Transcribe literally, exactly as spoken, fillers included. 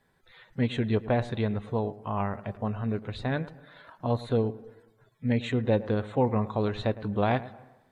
Make sure the opacity and the flow are at one hundred percent. Also, make sure that the foreground color is set to black.